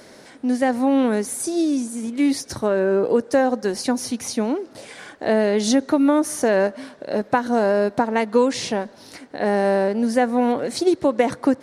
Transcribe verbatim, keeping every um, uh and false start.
Nous avons euh, six illustres euh, auteurs de science-fiction. Euh, je commence euh, par, euh, par la gauche. Euh, nous avons Philippe Aubert-Côté,